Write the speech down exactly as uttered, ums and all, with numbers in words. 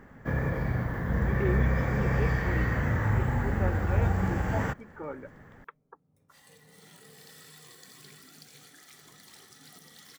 Il est utilisé pour les exposateurs de horticoles.